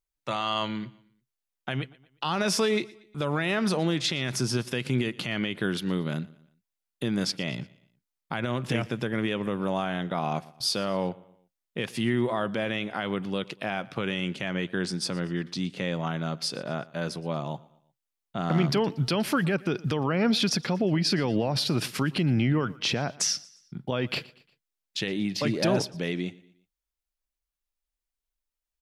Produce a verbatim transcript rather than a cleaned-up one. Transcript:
Um, I mean, honestly, the Rams' only chance is if they can get Cam Akers moving in this game. I don't think yeah. that they're going to be able to rely on Goff. So if you are betting, I would look at putting Cam Akers in some of your D K lineups uh, as well. Um, I mean, don't don't forget that the Rams just a couple weeks ago lost to the freaking New York Jets. Like J E T S, like, baby.